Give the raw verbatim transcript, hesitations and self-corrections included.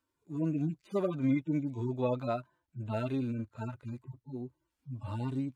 ಒಂದು ಮುಖ್ಯವಾದ ಮೀಟಿಂಗಿಗೆ ಹೋಗುವಾಗ ದಾರಿಯಲ್ಲಿ ನನ್ನ ಕಾರ್ ಕೈ ಕೊಟ್ಟು ಭಾರಿ